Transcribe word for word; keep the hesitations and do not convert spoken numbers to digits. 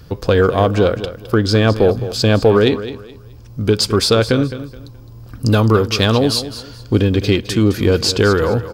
player object. For example, sample rate, bits per second, number of channels would indicate two if you had stereo.